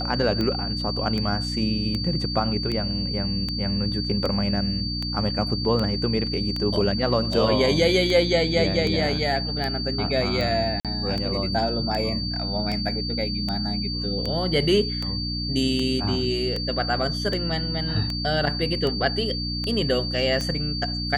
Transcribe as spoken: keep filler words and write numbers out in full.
adalah dulu suatu animasi dari Jepang gitu yang yang yang nunjukin permainan American football. Nah itu mirip kayak gitu, bolanya lonjong. Oh iya iya iya iya iya iya iya iya ya. Aku pernah nonton juga uh-huh. ya. Bolanya jadi lonjong. Tahu lumayan mau main tag itu kayak gimana gitu. Oh jadi di nah. di tempat abang sering main-main uh, rugby gitu. Berarti ini dong kayak sering t-